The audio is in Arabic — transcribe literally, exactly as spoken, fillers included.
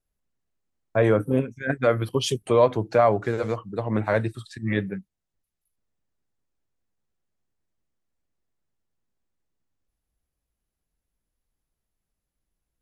ايوه، في في ناس بقى بتخش بطولات وبتاع وكده، بتاخد بتاخد من الحاجات دي فلوس كتير جدا.